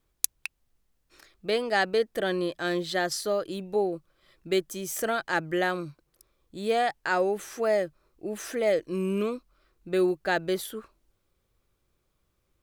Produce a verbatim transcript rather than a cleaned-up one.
Benga betrani anja so ibo beti sran ablam ye awufue ufle nnu bewuka besu.